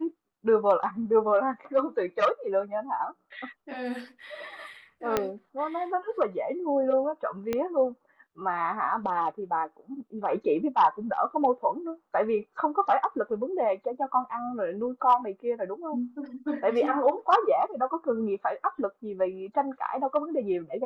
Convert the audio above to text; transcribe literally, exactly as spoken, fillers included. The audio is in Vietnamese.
đưa vô là ăn, đưa vô là ăn, không từ chối gì luôn nha Thảo. Ừ. Ừ, nó nó nó rất là dễ nuôi luôn á, trộm vía luôn. Mà hả, bà thì bà cũng vậy, chị với bà cũng đỡ có mâu thuẫn nữa, tại vì không có phải áp lực về vấn đề cho cho con ăn rồi nuôi con này kia rồi, đúng không? Tại vì ăn uống quá dễ thì đâu có cần gì phải áp lực gì về tranh cãi, đâu có vấn đề gì để